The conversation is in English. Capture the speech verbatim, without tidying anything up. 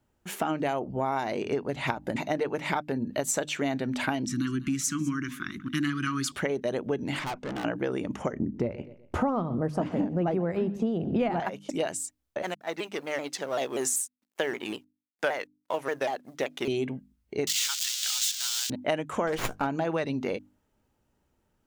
found out why it would happen. And it would happen at such random times, and I would be so mortified. And I would always pray that it wouldn't happen on a really important day. Prom or something, like, like you were eighteen. Yeah. Like, yes. And I didn't get married till I was thirty. But over that decade, it happened off and on. And of course, on my wedding day,